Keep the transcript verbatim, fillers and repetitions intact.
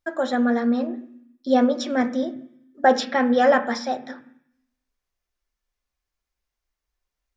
Una cosa malament i a mig matí vaig canviar la pesseta.